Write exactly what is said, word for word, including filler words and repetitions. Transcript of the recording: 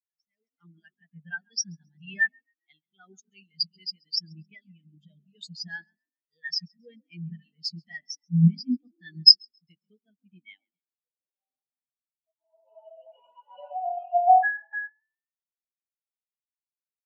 amb la catedral de Santa Maria, el claustre i l'església de Sant Miquel i el museu diocesà la situen entre les ciutats més importants de tot el Pirineu.